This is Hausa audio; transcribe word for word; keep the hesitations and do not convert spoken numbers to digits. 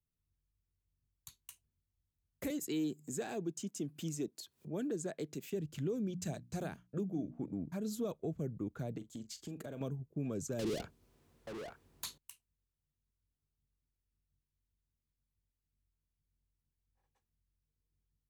Kai tsaye za a bi titin P Z wanda za a yi tafiyar kilomita tara da ɗigo huɗu har zuwa Ƙofar Doka da ke cikin ƙaramar hukumar Zaria.